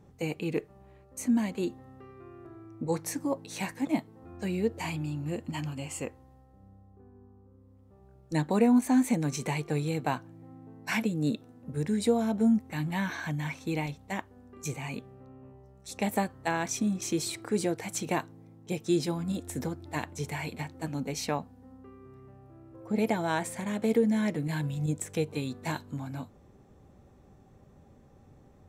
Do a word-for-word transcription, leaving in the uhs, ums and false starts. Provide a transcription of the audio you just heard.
っている、つまり没後ひゃくねんというタイミングなのです。ナポレオンさんせいの時代といえば、パリにブルジョア文化が花開いた時代。着飾った紳士淑女たちが劇場に集った時代だったのでしょう。これらはサラ・ベルナールが身につけていたもの。